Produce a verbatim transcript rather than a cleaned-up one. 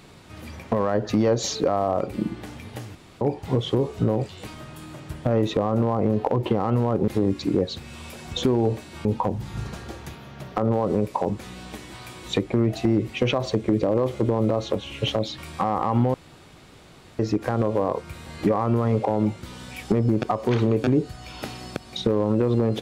All right, yes. Uh, oh, also no. That is your annual income. Okay, annual income. Yes. So income, annual income, security, social security. I'll just put on that social uh, amount is a kind of uh, your annual income, maybe approximately. So I'm just going to